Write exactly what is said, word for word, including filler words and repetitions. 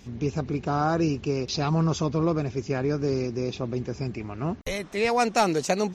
empiece a aplicar y que seamos nosotros los beneficiarios de, de esos veinte céntimos, ¿no? Eh, estoy aguantando, echando un